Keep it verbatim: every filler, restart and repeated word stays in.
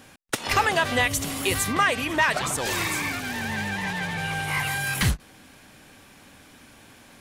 Coming up next, it's Mighty Magiswords.